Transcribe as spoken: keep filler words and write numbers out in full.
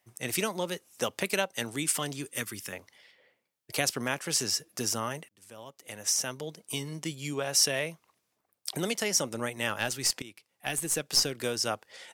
And if you don't love it, they'll pick it up and refund you everything. The Casper mattress is designed, developed, and assembled in the U S A. And let me tell you something right now, as we speak, as this episode goes up,